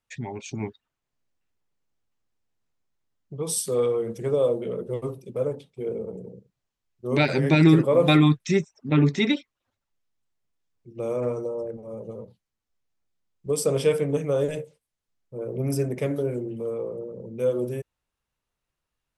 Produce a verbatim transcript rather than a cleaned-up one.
مش معقول شمول. بص، آه، انت كده جاوبت بالك، آه، جاوبت ب- حاجات كتير بلو غلط. بلوتيت بلوتيلي. لا لا لا لا. بص، انا شايف ان احنا ايه، آه، ننزل نكمل ال- اللعبة دي.